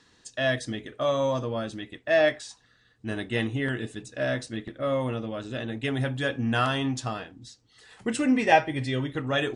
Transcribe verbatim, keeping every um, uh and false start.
it's X, make it O, otherwise make it X. And then again here, if it's X, make it O, and otherwise it's X. And again, we have to do that nine times, which wouldn't be that big a deal. We could write it